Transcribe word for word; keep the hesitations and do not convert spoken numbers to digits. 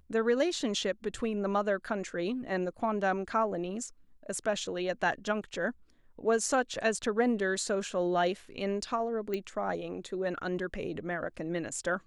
The relationship between the mother country and the quondam colonies, especially at that juncture, was such as to render social life intolerably trying to an underpaid American minister.